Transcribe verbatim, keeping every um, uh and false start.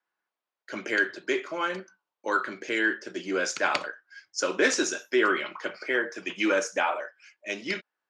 compared to Bitcoin or compared to the U S dollar. So this is Ethereum compared to the U S dollar. And you